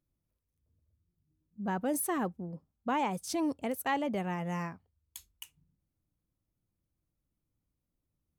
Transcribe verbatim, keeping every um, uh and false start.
Baban su Habu ba ya cin 'yar tsala da rana.